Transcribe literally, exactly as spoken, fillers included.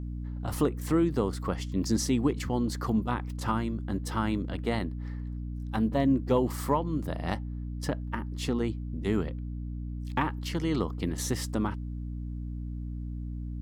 I flick through those questions and see which ones come back time and time again, and then go from there to actually do it. Actually look in a systematic